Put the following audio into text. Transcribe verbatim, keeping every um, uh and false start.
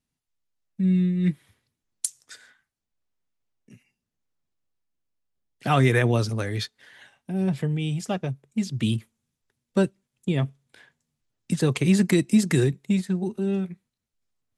Mm. Oh yeah, that was hilarious. Uh, for me, he's like a he's B, but you know he's okay. He's a good. He's good. He's uh,